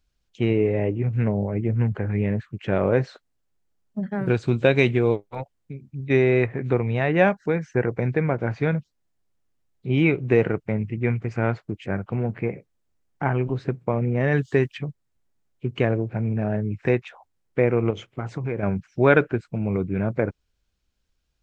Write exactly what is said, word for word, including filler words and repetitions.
que ellos no, ellos nunca habían escuchado eso. Ajá. Resulta que yo de, dormía allá, pues de repente en vacaciones, y de repente yo empezaba a escuchar como que algo se ponía en el techo y que algo caminaba en el techo, pero los pasos eran fuertes como los de una persona.